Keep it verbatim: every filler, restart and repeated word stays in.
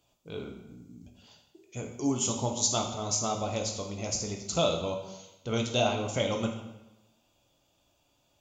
uh, Olsson kom så snabbt, han har snabbare häst och min häst är lite trög, och det var ju inte där jag gjorde fel. Men